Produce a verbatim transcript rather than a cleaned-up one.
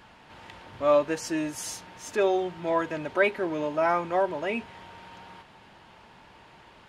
Well, this is still more than the breaker will allow normally.